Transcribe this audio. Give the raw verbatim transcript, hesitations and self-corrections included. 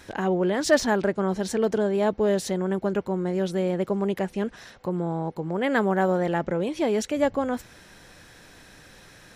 abulenses al reconocerse el otro día pues en un encuentro con medios de, de comunicación como, como un enamorado de la provincia. Y es que ya conoce